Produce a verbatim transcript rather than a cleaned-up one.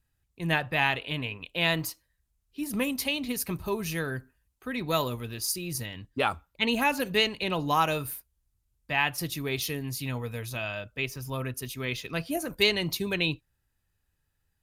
in that bad inning. And he's maintained his composure pretty well over this season. Yeah. And he hasn't been in a lot of bad situations, you know, where there's a bases loaded situation. Like, he hasn't been in too many